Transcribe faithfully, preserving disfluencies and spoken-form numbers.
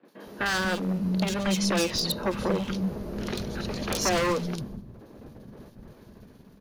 um, evenly spaced, hopefully. So